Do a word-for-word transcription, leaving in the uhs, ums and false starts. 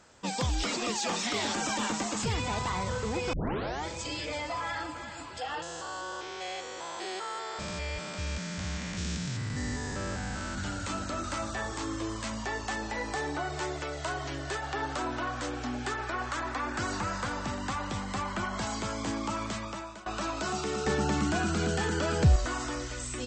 下载版无